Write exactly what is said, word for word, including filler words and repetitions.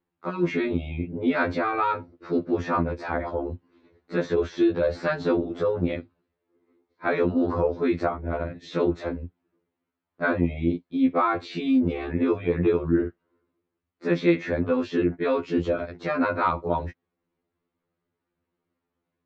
高悬于尼亚加拉瀑布上的彩虹这首诗的三十五周年，还有木口会长的寿辰，但于一八七一年六月六日，这些全都是标志着加拿大广